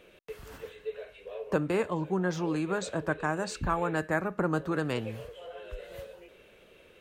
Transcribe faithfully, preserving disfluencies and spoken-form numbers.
També algunes olives atacades cauen a terra prematurament.